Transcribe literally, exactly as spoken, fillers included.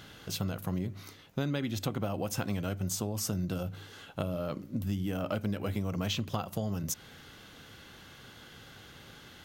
on that from you. And then maybe just talk about what's happening in open source and uh, uh, the uh, Open Networking Automation Platform and